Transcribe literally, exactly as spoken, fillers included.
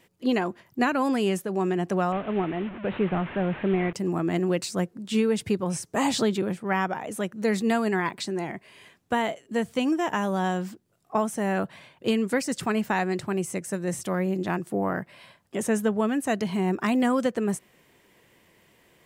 you know, not only is the woman at the well a woman, but she's also a Samaritan woman, which like Jewish people, especially Jewish rabbis, like there's no interaction there. But the thing that I love also in verses twenty-five and twenty-six of this story in John four, it says, the woman said to him, I know that the Messiah